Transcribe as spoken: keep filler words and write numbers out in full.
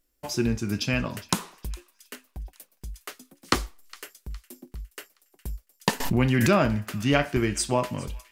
drops it into the channel. When you're done, deactivate swap mode.